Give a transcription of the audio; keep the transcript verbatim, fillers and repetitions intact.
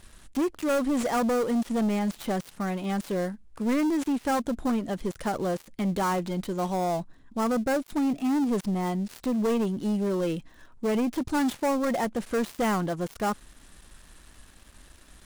Dick drove his elbow into the man's chest for an answer, grinned as he felt the point of his cutlass, and dived into the hole, while the boatswain and his men stood waiting eagerly, ready to plunge forward at the first sound of a scuffle.